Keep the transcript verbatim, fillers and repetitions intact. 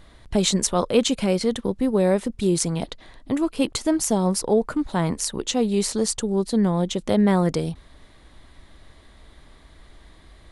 Patients well educated will beware of abusing it and will keep to themselves all complaints which are useless towards a knowledge of their malady.